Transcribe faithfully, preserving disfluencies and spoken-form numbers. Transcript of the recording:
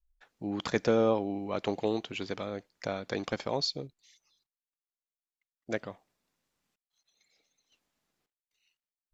ou traiteur ou à ton compte, je sais pas, t'as, t'as une préférence? D'accord.